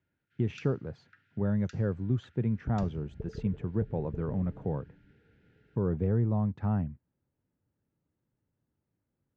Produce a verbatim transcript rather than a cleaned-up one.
He is shirtless, wearing a pair of loose-fitting trousers that seem to ripple of their own accord. For a very long time.